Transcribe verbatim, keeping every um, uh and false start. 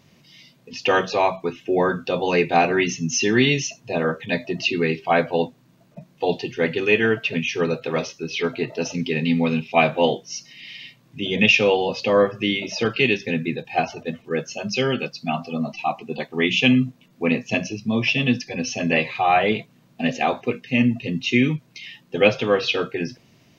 It starts off with four double A batteries in series that are connected to a five volt voltage regulator to ensure that the rest of the circuit doesn't get any more than five volts. The initial star of the circuit is going to be the passive infrared sensor that's mounted on the top of the decoration. When it senses motion, it's going to send a high on its output pin, pin two. The rest of our circuit is